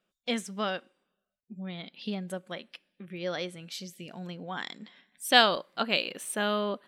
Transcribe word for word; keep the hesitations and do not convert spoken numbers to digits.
is what when he ends up like realizing she's the only one. So, okay, so